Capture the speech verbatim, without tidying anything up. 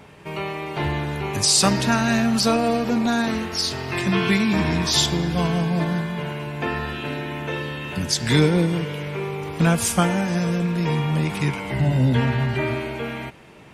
And sometimes all the nights can be so long. And it's good when I finally make it home.